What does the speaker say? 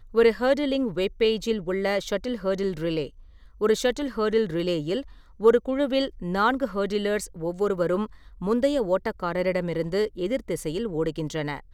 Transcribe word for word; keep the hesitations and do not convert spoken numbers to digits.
ஒரு ஹெர்டிலிங் வெப் பெய்ஜில் உள்ள shuttle hurdle relay. ஒரு ஷட்டில் ஹெர்டில் ரிலேயில், ஒரு குழுவில் நான்கு ஹெர்டிலர்ஸ் ஒவ்வொருவரும் முந்தைய ஓட்டக்காரரிடமிருந்து எதிர் திசையில் ஓடுகின்றன.